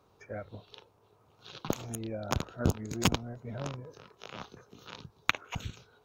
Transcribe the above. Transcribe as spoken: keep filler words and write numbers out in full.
Chapel. The uh, art museum right behind it.